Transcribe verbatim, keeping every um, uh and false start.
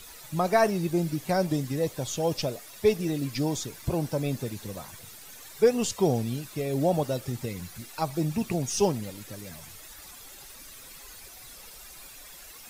magari rivendicando in diretta social fedi religiose prontamente ritrovate. Berlusconi, che è uomo d'altri tempi, ha venduto un sogno agli italiani.